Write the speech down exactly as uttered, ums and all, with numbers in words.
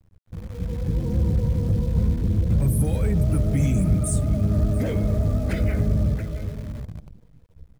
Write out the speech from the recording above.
Avoid the beams.